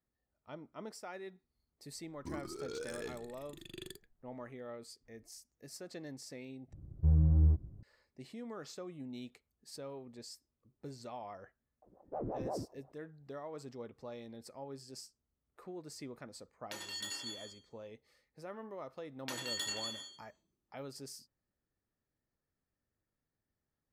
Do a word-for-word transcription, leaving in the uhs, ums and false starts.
I'm I'm excited to see more Travis Touchdown. I love No More Heroes. It's it's such an insane. The humor is so unique, so just bizarre. It's, it, they're they're always a joy to play, and it's always just cool to see what kind of surprises you see as you play. Because I remember when I played No More Heroes one, I I was just